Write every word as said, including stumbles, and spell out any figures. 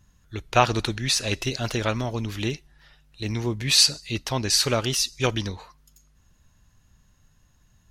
Le parc d'autobus a été intégralement renouvelé, les nouveaux bus étant des Solaris Urbino.